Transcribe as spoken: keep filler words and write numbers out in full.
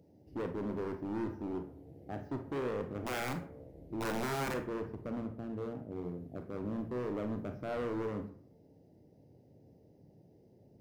siapin dari si así que traslada y la madre que se está manejando eh, actualmente el año pasado hubo